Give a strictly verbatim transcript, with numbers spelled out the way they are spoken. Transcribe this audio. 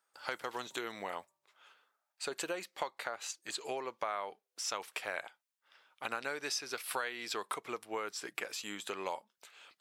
Hope everyone's doing well. So today's podcast is all about self-care. And I know this is a phrase or a couple of words that gets used a lot.